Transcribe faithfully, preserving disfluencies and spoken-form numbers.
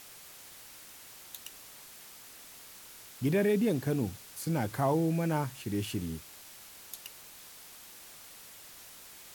Gidan Rediyon Kano suna kawo mana shirye-shirye.